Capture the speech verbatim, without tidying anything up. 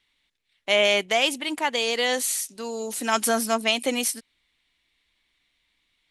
É, dez brincadeiras do final dos anos noventa, início